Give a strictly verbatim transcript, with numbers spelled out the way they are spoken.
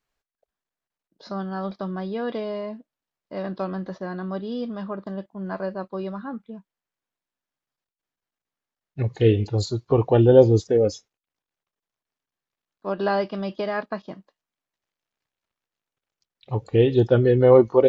Son adultos mayores, eventualmente se van a morir, mejor tener una red de apoyo más amplia. Ok, entonces, ¿por cuál de las dos te vas? Por la de que me quiera harta gente. Ok, yo también me voy por